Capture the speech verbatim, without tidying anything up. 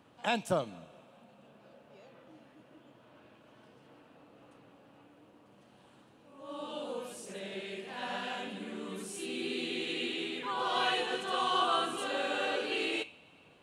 Anthem.